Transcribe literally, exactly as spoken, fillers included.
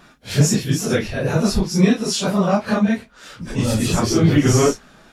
Ich weiß nicht, wie ist das eigentlich? Hat das funktioniert, das Stefan Raab Comeback? Ich, ich habe irgendwie gehört,